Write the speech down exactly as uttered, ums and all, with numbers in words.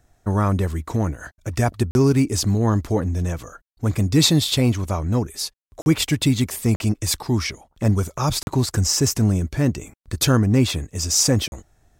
around every corner, adaptability is more important than ever. When conditions change without notice, quick strategic thinking is crucial. And with obstacles consistently impending, determination is essential.